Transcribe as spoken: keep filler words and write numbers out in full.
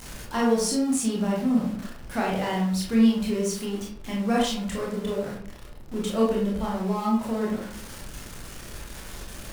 I will soon see by whom, cried Adam, springing to his feet and rushing toward the door, which opened upon a long corridor.